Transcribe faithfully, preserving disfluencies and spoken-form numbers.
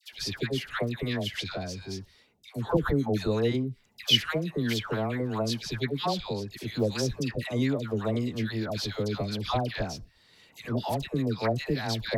specific strengthening exercises, incorporate mobility, and strengthen your surrounding run-specific muscles if you have listened to any of the running injury episodes on this podcast. An often neglected aspect